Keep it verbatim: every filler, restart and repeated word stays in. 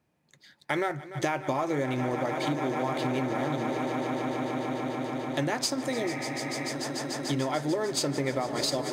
I'm not that bothered anymore by people walking in randomly. And that's something, you know, I've learned something about myself